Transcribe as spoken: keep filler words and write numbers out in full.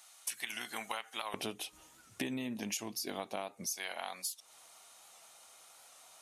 Die Lüge im Web lautet: Wir nehmen den Schutz Ihrer Daten sehr ernst.